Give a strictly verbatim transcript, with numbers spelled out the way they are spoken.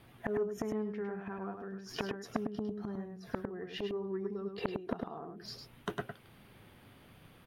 Alexandra, however, starts making plans for where she will relocate the hogs.